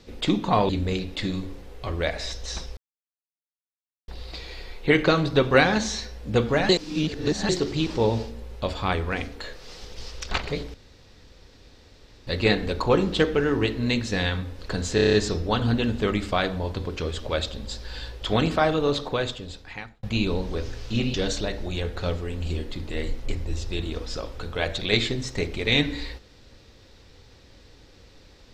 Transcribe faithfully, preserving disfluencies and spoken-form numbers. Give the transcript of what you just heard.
Two calls, he made two arrests. Here comes the brass. The brass, this is the people of high rank. Okay. Again, the court interpreter written exam consists of one hundred thirty-five multiple choice questions. twenty-five of those questions have to deal with eating, just like we are covering here today in this video. So congratulations, take it in.